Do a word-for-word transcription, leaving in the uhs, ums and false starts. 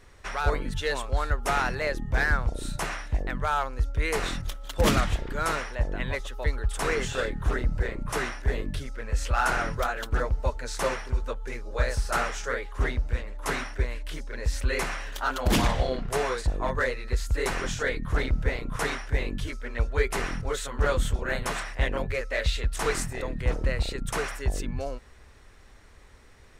Or you just wanna ride, let's bounce and ride on this bitch. Pull out your gun let and let your finger twitch. Straight creeping, creeping, keeping it sliding, riding real fucking slow through the big west side. Straight creeping, creeping, keeping it slick. I know my own boys are ready to stick. We're straight creeping, creeping, keeping it wicked. We're some real sureños and don't get that shit twisted. Don't get that shit twisted, Simon.